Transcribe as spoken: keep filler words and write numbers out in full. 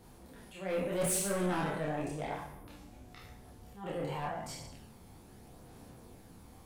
Right, but it's really not a good idea. Not a good habit.